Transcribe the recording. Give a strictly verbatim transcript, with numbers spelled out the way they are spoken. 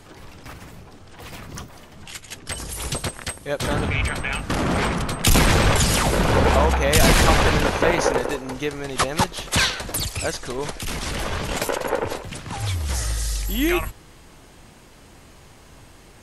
Yep, found him. Okay, I pumped him in the face and it didn't give him any damage. That's cool. Yeet.